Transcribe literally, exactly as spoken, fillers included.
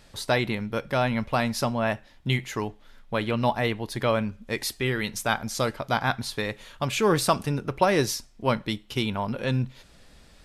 stadium, but going and playing somewhere neutral where you're not able to go and experience that and soak up that atmosphere, I'm sure is something that the players won't be keen on. And